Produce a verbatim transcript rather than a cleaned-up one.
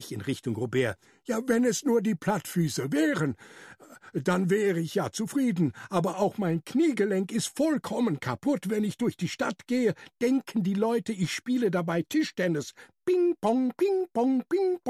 ich in Richtung Robert. »Ja, wenn es nur die Plattfüße wären, dann wäre ich ja zufrieden, aber auch mein Kniegelenk ist vollkommen kaputt. Wenn ich durch die Stadt gehe, denken die Leute, ich spiele dabei Tischtennis. Ping-Pong, Ping-Pong, Ping-Pong.«